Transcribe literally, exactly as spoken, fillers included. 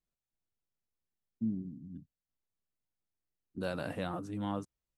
مم. لا لا، هي عظيمة عظيمة.